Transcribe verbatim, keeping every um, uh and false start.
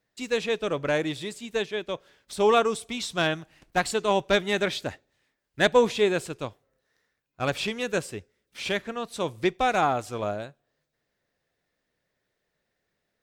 zjistíte, že je to dobré, když zjistíte, že je to v souladu s písmem, tak se toho pevně držte. Nepouštějte se to. Ale všimněte si, všechno, co vypadá zle,